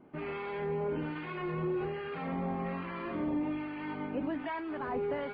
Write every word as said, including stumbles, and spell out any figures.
It was then that I first